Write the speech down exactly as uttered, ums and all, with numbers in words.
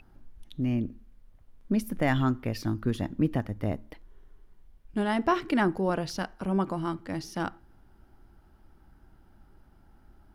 Niin mistä teidän hankkeessa on kyse? Mitä te teette? No näin pähkinänkuoressa Romako-hankkeessa